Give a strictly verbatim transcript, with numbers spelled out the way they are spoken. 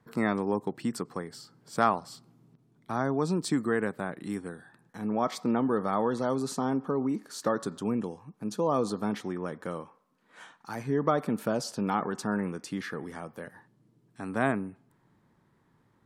working at a local pizza place, Sal's. I wasn't too great at that either, and watched the number of hours I was assigned per week start to dwindle until I was eventually let go. I hereby confess to not returning the t-shirt we had there. And then,